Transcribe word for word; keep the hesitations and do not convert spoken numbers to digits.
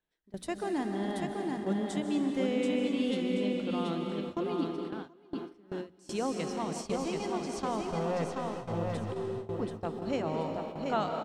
최근에는 최근에는 원주민들이 있는 그런 그 커뮤니티나 그 지역에서 재생에너지 사업을 좀 하고 있다고 해요. 그러니까